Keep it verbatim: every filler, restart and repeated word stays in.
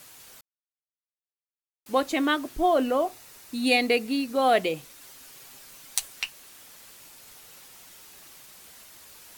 Boche mag polo, yiende gi gode.